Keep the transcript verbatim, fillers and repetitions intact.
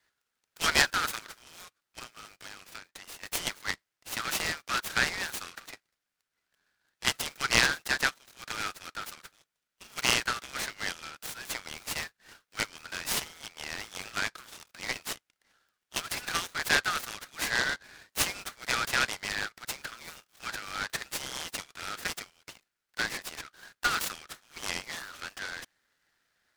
过年大扫除，我们不要犯这些忌讳，小心把财运扫出去。临近过年，家家户户都要做大扫除，目的大多是为了辞旧迎新，为我们的新一年迎来好的运气。我们经常会在大扫除时清除掉家里面不经常用或者陈积已久的废旧物品，但实际上大扫除也蕴含着